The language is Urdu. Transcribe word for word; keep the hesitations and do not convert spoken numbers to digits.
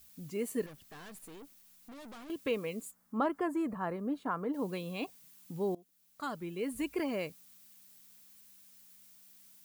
جس رفتار سے موبائل پیمنٹس مرکزی دھارے میں شامل ہو گئی ہیں وہ قابل ذکر ہے۔